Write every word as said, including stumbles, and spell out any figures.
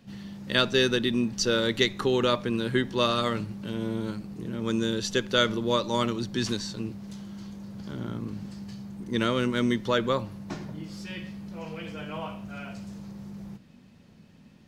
out there. They didn't uh, get caught up in the hoopla, and uh, you know, when they stepped over the white line, it was business, and um, you know, and, and we played well. You said on Wednesday night uh,